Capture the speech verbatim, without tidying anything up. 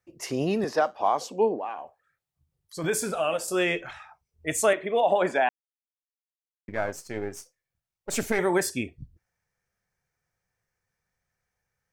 eighteen? Is that possible? Wow. So this is honestly, it's like people always ask you guys too is, what's your favorite whiskey?